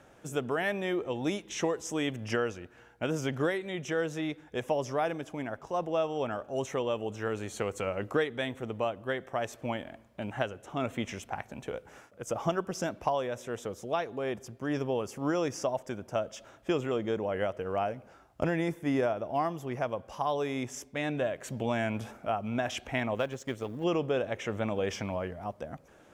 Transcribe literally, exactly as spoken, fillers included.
This is the brand new Elite short sleeve jersey. Now this is a great new jersey. It falls right in between our club level and our ultra level jersey, so it's a great bang for the buck, great price point, and has a ton of features packed into it. It's one hundred percent polyester, so it's lightweight, it's breathable, it's really soft to the touch. Feels really good while you're out there riding. Underneath the, uh, the arms, we have a poly spandex blend uh, mesh panel. That just gives a little bit of extra ventilation while you're out there.